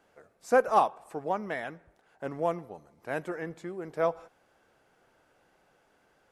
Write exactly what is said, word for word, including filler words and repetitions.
set up for one man and one woman to enter into until